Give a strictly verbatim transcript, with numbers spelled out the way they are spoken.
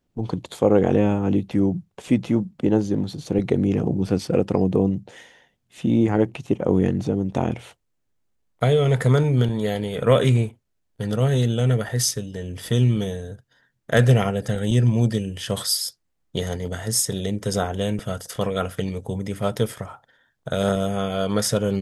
ممكن تتفرج عليها على اليوتيوب، في يوتيوب بينزل مسلسلات جميلة ومسلسلات رمضان، في حاجات كتير قوي يعني زي ما انت عارف. ايوه، انا كمان من يعني رأيي من رأيي اللي انا بحس ان الفيلم قادر على تغيير مود الشخص. يعني بحس ان انت زعلان فهتتفرج على فيلم كوميدي فهتفرح. آه مثلا